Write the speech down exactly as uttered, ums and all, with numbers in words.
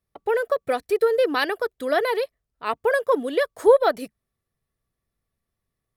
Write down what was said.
ଆପଣଙ୍କ ପ୍ରତିଦ୍ୱନ୍ଦ୍ୱୀମାନଙ୍କ ତୁଳନାରେ ଆପଣଙ୍କ ମୂଲ୍ୟ ଖୁବ୍ ଅଧିକ।